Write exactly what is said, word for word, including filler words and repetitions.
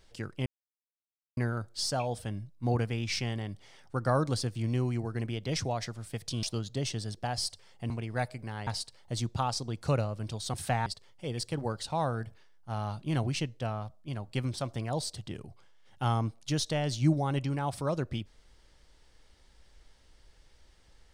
your inner self and motivation. And regardless if you knew you were going to be a dishwasher for fifteen, those dishes as best and nobody recognized as you possibly could have until some fast, hey, this kid works hard. Uh, you know, we should, uh, you know, give him something else to do. Um, just as you want to do now for other people.